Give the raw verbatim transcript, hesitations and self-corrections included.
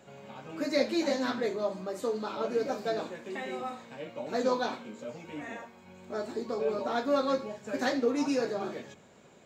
佢淨係機頂鴨嚟喎，唔係數碼嗰啲得唔得啊？睇到㗎，啊睇到啊，但係佢話我佢睇唔到呢啲㗎咋。